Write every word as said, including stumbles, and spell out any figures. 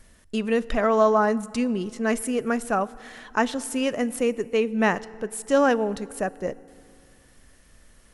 Even if parallel lines do meet, and I see it myself, I shall see it and say that they've met, but still I won't accept it.